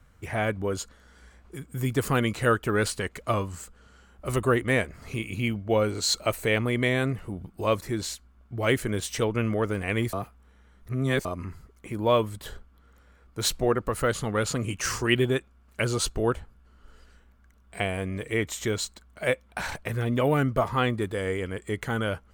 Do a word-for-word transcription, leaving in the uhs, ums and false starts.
he had was the defining characteristic of of a great man. He he was a family man who loved his wife and his children more than anything. Um, he loved the sport of professional wrestling. He treated it as a sport. And it's just, I, and I know I'm behind today, and it, it kind of